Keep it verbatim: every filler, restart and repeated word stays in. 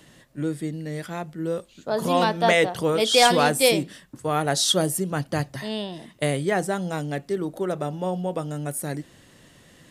Le vénérable choisi grand maître choisi. Voilà, choisi ma tata. Mm. Eh, yaza nganga te lokola ba momo ba nganga sali.